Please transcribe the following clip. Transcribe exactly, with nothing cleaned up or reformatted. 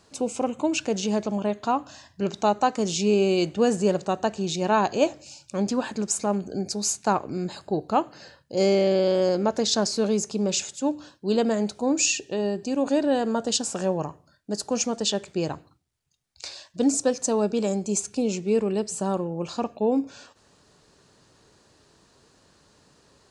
توفر لكمش. كتجي هاد المريقه بالبطاطا، كتجي دواز ديال البطاطا كيجي رائع. عندي واحد البصله متوسطه محكوكه، أه مطيشه سوريز كما شفتوا، ولا ما عندكمش أه ديروا غير مطيشه صغيره، ما تكونش مطيشه كبيره. بالنسبه للتوابل عندي سكينجبير والابزار والخرقوم